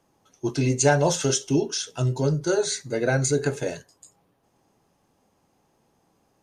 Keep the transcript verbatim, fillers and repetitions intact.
Utilitzant els festucs en comptes de grans de cafè.